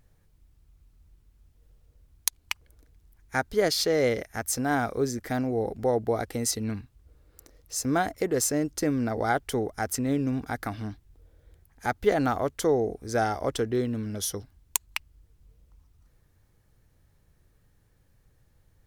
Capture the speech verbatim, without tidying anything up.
Apia hyɛ atena a odzi kan wɔ bɔɔbɔ akansi no mu. Sema aduasa ntam na wɔato atena enum aka ho. Apia na ɔtoo dza ɔtɔ do enum no so.